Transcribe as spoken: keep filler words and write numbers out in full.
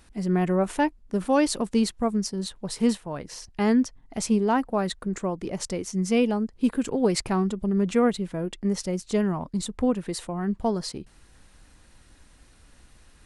As a matter of fact, the voice of these provinces was his voice, and, as he likewise controlled the estates in Zeeland, he could always count upon a majority vote in the States General in support of his foreign policy.